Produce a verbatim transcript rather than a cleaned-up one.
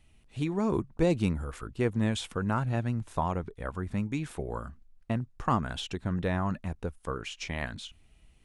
He wrote begging her forgiveness for not having thought of everything before and promised to come down at the first chance.